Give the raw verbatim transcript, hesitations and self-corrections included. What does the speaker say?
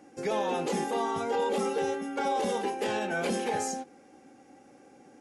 Gone too far over Berlin, oh, the anarchist.